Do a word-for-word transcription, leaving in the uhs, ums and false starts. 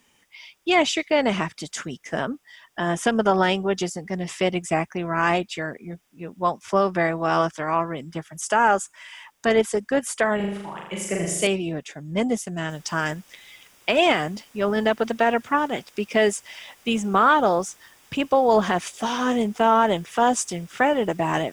Yes, you're going to have to tweak them. Uh, some of the language isn't going to fit exactly right. You're, you're, you won't flow very well if they're all written different styles, but it's a good starting point. It's going to save you a tremendous amount of time, and you'll end up with a better product, because these models, people will have thought and thought and fussed and fretted about it